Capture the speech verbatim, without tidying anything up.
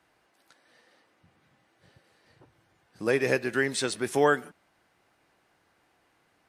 Laid Ahead to Dream says, before